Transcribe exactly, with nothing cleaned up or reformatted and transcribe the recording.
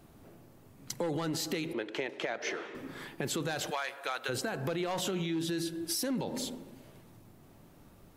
or one statement can't capture. And so that's why God does that. But he also uses symbols.